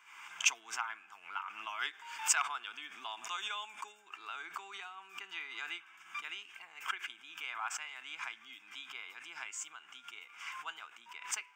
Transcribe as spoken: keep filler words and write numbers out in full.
做晒唔同男女，即係可能有啲男低音高、女高音，跟住有啲有啲誒 creepy 啲嘅把聲，有啲係圓啲嘅，有啲係斯文啲嘅、溫柔啲嘅，即係